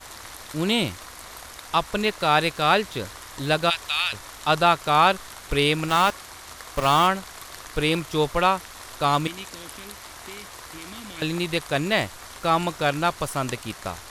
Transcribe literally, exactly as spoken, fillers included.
उ'नें अपने कार्यकाल च लगातार अदाकार प्रेम नाथ, प्राण, प्रेम चोपड़ा, कामिनी कौशल ते हेमा मालिनी दे कन्नै कम्म करना पसंद कीता।